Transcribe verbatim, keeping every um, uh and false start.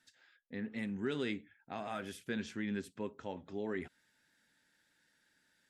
And, and really, I'll, I'll just finish reading this book called Glory